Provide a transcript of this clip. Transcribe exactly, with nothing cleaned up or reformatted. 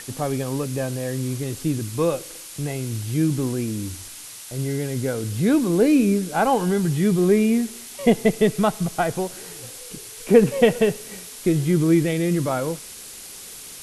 You're probably going to look down there and you're going to see the book named Jubilees. And you're going to go, Jubilees? I don't remember Jubilees in my Bible. Because Jubilees ain't in your Bible.